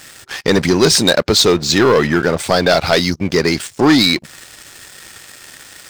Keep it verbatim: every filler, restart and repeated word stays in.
And if you listen to episode zero, you're going to find out how you can get a free